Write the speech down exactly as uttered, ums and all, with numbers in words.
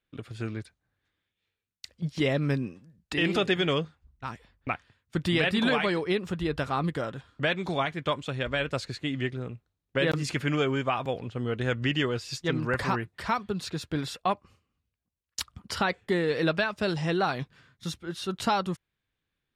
Lidt for tidligt. Ja, men... Det... Ændrer det ved noget? Nej. Nej. Fordi at de løber korrekt... jo ind, fordi at Daramy gør det. Hvad er den korrekte dom så her? Hvad er det, der skal ske i virkeligheden? Hvad er det, Jamen... de skal finde ud af ude i varvognen, som jo er det her video assistant Jamen, referee? Ka- kampen skal spilles om. Træk, øh, eller i hvert fald halvleg. Så, så tager du